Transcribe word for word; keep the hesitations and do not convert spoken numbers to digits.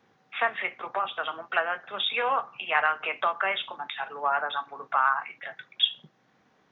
S'han fet propostes amb un pla d'actuació i ara el que toca és començar-lo a desenvolupar entre tots.